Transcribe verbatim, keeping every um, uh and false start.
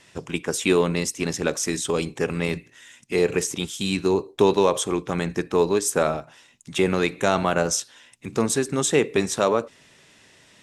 aplicaciones, tienes el acceso a internet eh, restringido, todo, absolutamente todo está lleno de cámaras. Entonces, no sé, pensaba